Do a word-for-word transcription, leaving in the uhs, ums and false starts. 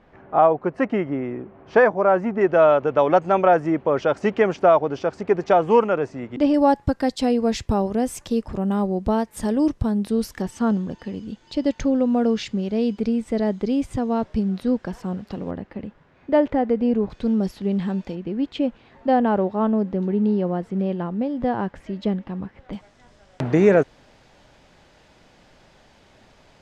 او که څه کېږي شی خو راځي دی د دولت نه هم راځي په شخصي کې هم شته خو د شخصي کې د چا زور نه رسېږي. د هېواد په کچه یوه شپه ورځ کې کرونا وبا څلور پنځوس کسان مړه کړي دي چې د ټولو مړو شمېره یې درې زره درې سوه پنځو کسانو ته لوړه کړې. دلته د دې روغتون مسؤلین هم تاییدوي چې د ناروغانو د مړینې یوازینی لامل د اکسیجن کمښت دی. ډېره